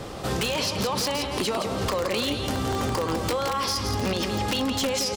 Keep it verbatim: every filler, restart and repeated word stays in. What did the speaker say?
diez, doce, yo corrí con todas mis pinches